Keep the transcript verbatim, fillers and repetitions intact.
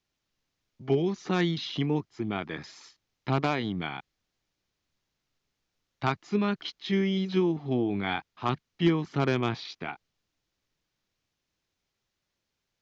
防災下妻です。ただいま。竜巻注意情報が発表されました。